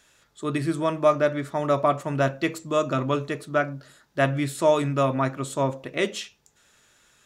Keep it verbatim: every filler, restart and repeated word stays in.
So this is one bug that we found apart from that text bug, garbled text bug that we saw in the Microsoft Edge.